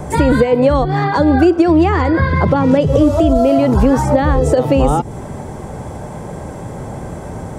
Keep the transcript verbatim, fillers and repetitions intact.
Si Zenyo, ang video yan, aba may eighteen million views na sa Facebook.